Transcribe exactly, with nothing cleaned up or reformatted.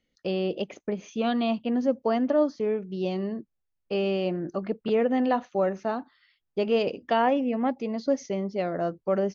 eh, expresiones que no se pueden traducir bien, em, o que pierden la fuerza, ya que cada idioma tiene su esencia, ¿verdad? Por